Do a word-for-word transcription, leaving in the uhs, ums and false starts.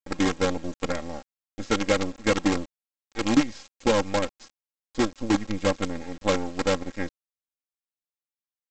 to be available for that long. Instead, you got to got to be a, at least twelve months to, to where you can jump in and, and play with whatever the case.